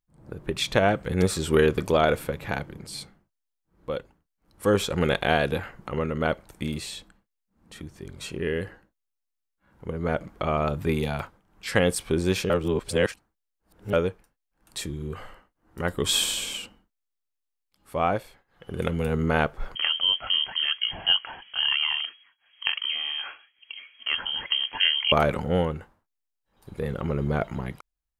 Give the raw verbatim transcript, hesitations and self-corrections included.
the pitch tab, and this is where the glide effect happens. But first I'm going to add, I'm going to map these two things here. I'm going to map uh, the uh, transposition of snare together to macros five, and then I'm going to map glide on. Then I'm going to map my